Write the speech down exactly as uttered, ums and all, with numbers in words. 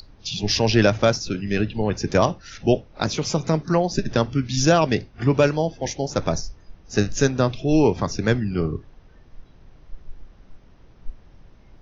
qu'ils ont changé la face numériquement, et cetera. Bon, ah, sur certains plans, c'était un peu bizarre, mais globalement, franchement, ça passe. Cette scène d'intro, enfin, c'est même une